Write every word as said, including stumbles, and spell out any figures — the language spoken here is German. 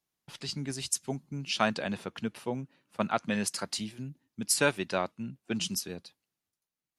Unter wirtschaftlichen Gesichtspunkten scheint eine Verknüpfung von administrativen mit Survey-Daten wünschenswert.